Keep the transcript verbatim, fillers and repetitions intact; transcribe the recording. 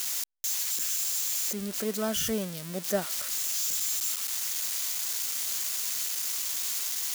Ты не предложение, мудак.